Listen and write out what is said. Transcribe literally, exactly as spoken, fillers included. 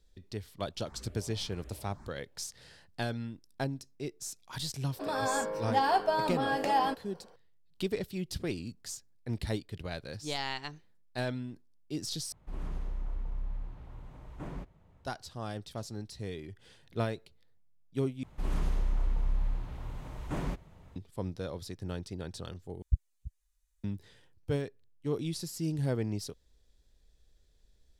diff- like juxtaposition of the fabrics. Um, and it's, I just love this. Like, again, I could give it a few tweaks and Kate could wear this. Yeah. Um, it's just that time, two thousand two, like you're you from the obviously the nineteen ninety-nine fall, um, but you're used to seeing her in these sort